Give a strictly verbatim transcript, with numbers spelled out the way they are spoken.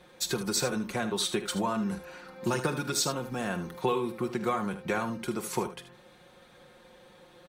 of the seven candlesticks one, like unto the Son of Man, clothed with the garment down to the foot,